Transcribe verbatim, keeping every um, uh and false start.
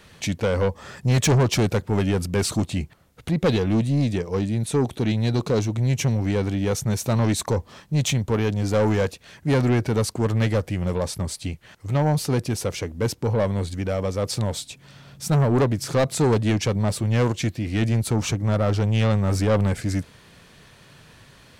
určitého, niečoho, čo je tak povediac bez chuti. V prípade ľudí ide o jedincov, ktorí nedokážu k ničomu vyjadriť jasné stanovisko, ničím poriadne zaujať, vyjadruje teda skôr negatívne vlastnosti. V novom svete sa však bezpohlavnosť vydáva za cnosť. Snaha urobiť z chlapcov a dievčat masu neurčitých jedincov však naráža nielen na zjavné fyzické